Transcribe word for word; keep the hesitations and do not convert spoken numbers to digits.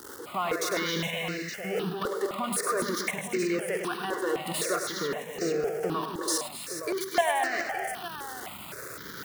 climate change and what the consequences could be if it were ever disrupted or not. Is there